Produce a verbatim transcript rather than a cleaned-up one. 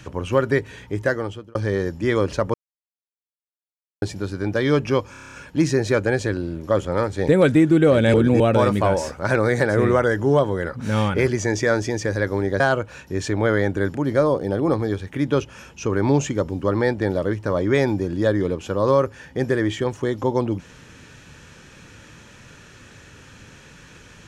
Por suerte está con nosotros eh, Diego del Sapo ciento setenta y ocho, licenciado, tenés el causa, ¿no? Sí. Tengo el título en algún lugar de mi casa. Por favor, ah, no digas en algún sí. lugar de Cuba, porque no. No, no. Es licenciado en Ciencias de la Comunicación, eh, se mueve entre el publicado en algunos medios escritos sobre música, puntualmente en la revista Vaivén del diario El Observador, en televisión fue co-conductor